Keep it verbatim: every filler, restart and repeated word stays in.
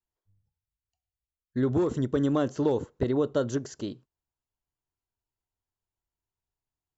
Любовь не понимает слов. Перевод таджикский.